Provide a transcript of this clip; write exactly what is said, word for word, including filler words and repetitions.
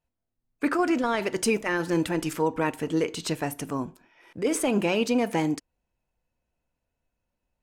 Recorded live at the two thousand twenty-four Bradford Literature Festival, this engaging event